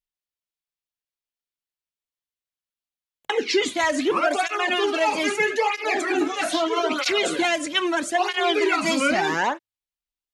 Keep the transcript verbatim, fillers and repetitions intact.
iki yüz tezgin var, sen beni öldüreceksin. iki yüz tezgin var, sen beni öldüreceksin.